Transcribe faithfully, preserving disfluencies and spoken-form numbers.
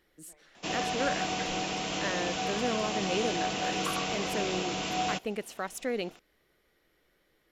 That's work. Uh, those are a lot of NATO members. And so I think it's frustrating